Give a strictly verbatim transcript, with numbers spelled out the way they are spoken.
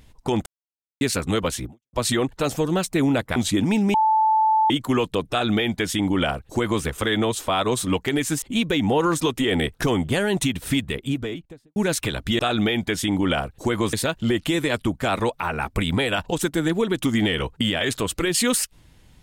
Con piezas nuevas y pasión, transformaste una K cien mil millas vehículo totalmente singular. Juegos de frenos, faros, lo que necesites, eBay Motors lo tiene. Con Guaranteed Fit de eBay, te aseguras que la pieza totalmente singular. Juegos de esa le quede a tu carro a la primera o se te devuelve tu dinero. Y a estos precios,